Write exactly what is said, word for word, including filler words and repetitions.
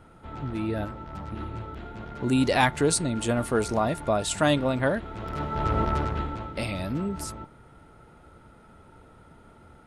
the, uh, the lead actress named Jennifer's life by strangling her. And